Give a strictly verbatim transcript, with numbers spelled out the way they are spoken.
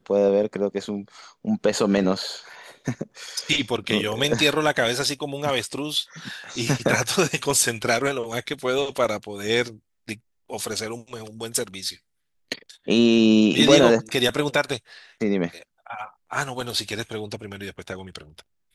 puede ver, creo que es un, un peso menos. Sí, porque yo me entierro la cabeza así como un avestruz y trato de concentrarme lo más que puedo para poder di- ofrecer un, un buen servicio. Y Y bueno, Diego, de- quería preguntarte. sí, dime. Ah, ah, no, bueno, si quieres pregunta primero y después te hago mi pregunta.